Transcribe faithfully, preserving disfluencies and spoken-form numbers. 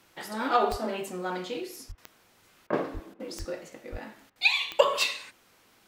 Oh, so we need some lemon juice. We just squirt this everywhere.